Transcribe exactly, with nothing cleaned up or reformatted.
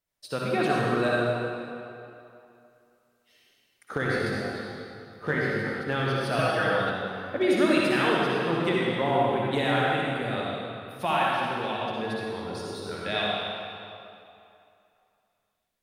stuff. You guys remember that? Crazy stuff. Crazy stuff. Now he's in South Carolina. I mean, he's really talented, don't get me wrong, but yeah, I think uh, five is a little optimistic on this list, no doubt.